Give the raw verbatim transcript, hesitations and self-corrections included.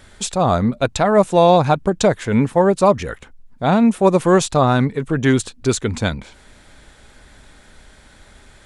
This time, a teraflaw had protection for its object, and for the first time it produced discontent.